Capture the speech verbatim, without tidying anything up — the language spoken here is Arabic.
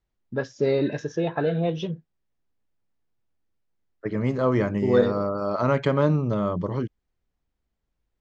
بس الاساسيه حاليا هي الجيم. ده جميل قوي يعني. و آه، انا كمان آه، بروح